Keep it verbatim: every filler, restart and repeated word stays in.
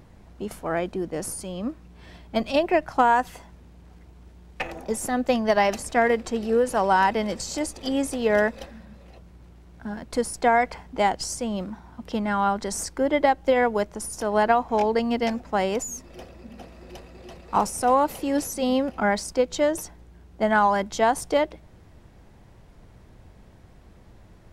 before I do this seam. An anchor cloth is something that I've started to use a lot, and it's just easier uh, to start that seam. Okay, now I'll just scoot it up there with the stiletto holding it in place. I'll sew a few seam or stitches, then I'll adjust it